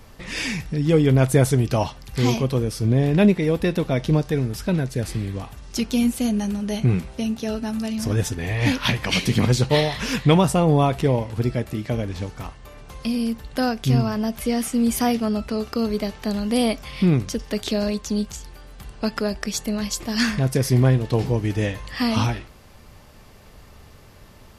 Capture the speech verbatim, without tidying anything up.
いよいよ夏休みということですね、はい、何か予定とか決まってるんですか、夏休みは。受験生なので、うん、勉強頑張ります。そうですね、はい、はい、頑張っていきましょう。野間さんは今日振り返っていかがでしょうか。えー、っと今日は夏休み最後の登校日だったので、うん、ちょっと今日一日ワクワクしてました。夏休み前の登校日で、はい、はい、